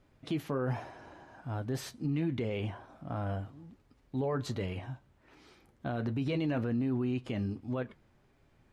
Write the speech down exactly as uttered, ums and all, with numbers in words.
Thank you for uh, this new day, uh, Lord's Day, uh, the beginning of a new week, and what